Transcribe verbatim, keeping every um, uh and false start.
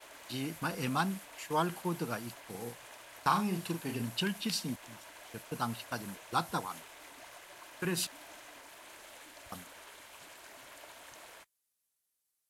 에만 큐알코드가 있고 당일 투표지는 절지성이 있습니다. 그 당시까지는 몰랐다고 합니다. 그래서